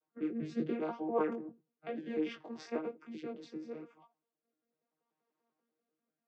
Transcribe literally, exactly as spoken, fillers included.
Le musée de l'art wallon à Liège conserve plusieurs de ses œuvres.